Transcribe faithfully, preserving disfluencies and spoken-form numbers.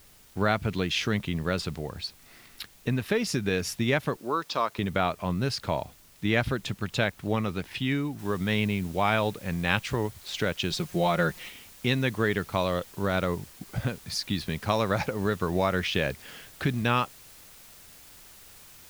rapidly shrinking reservoirs. In the face of this, the effort we're talking about on this call, the effort to protect one of the few remaining wild and natural stretches of water in the greater Colorado, excuse me, Colorado River watershed, could not